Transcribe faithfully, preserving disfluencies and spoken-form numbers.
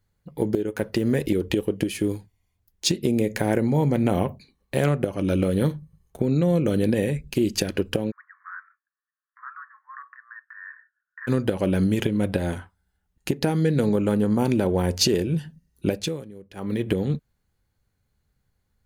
obedo ka timme i otiko ducu, ci i nge kare mo manok en odoko lalonyo kun nongo lonyone ki i cato tong winyo man, ma lonyo woto ki medde en odoko lamiti mada. Ki tam me nongo lonyo man lawang acel, laco ni otamo ni dong